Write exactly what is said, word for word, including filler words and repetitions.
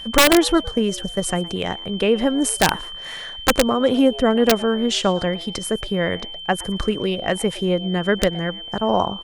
The brothers were pleased with this idea and gave him the stuff, but the moment he had thrown it over his shoulder, he disappeared as completely as if he had never been there at all.